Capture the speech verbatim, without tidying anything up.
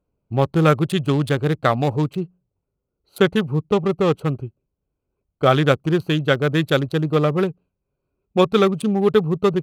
ମତେ ଲାଗୁଚି ଯୋଉ ଜାଗାରେ କାମ ହଉଚି, ସେଠି ଭୂତପ୍ରେତ ଅଛନ୍ତି । କାଲି ରାତିରେ ସେଇ ଜାଗା ଦେଇ ଚାଲି ଚାଲି ଗଲାବେଳେ ମତେ ଲାଗୁଚି ମୁଁ ଗୋଟେ ଭୂତ ଦେଖିଚି ।